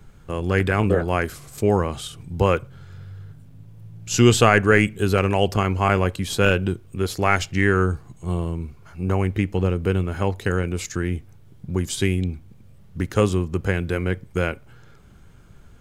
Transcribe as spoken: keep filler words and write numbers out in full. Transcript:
uh, lay down their yeah. life for us. But suicide rate is at an all-time high, like you said. This last year, um, knowing people that have been in the healthcare industry, we've seen, because of the pandemic, that